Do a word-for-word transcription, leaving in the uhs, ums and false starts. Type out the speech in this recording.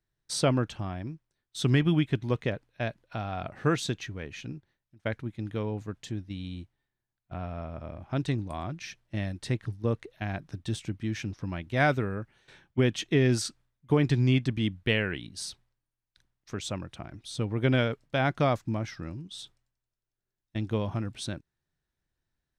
summertime. So maybe we could look at, at uh, her situation. In fact, we can go over to the uh, hunting lodge and take a look at the distribution for my gatherer, which is going to need to be berries for summertime. So we're going to back off mushrooms and go one hundred percent.